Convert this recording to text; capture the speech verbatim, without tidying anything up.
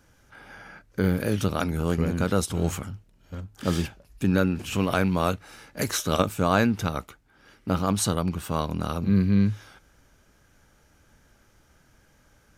äh, ältere Angehörige eine Katastrophe. Ja. Ja. Also ich bin dann schon einmal extra für einen Tag nach Amsterdam gefahren haben. Mhm.